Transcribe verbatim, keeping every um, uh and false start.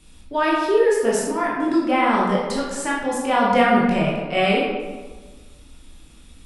Why, here's the smart little gal that took Semple's gal down a peg, eh?